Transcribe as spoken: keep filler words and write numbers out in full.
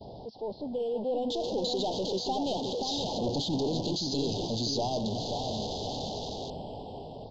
pescoço dele durante o curso de aperfeiçoamento. O aperfeiçoador tem que ser avisado.